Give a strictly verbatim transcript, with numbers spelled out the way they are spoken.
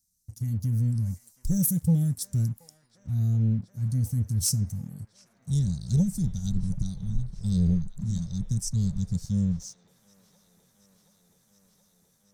I can't give you, like, perfect marks, but um, I do think there's something there. Yeah, I don't feel bad about that one. Um, yeah, like, that's not, like, a huge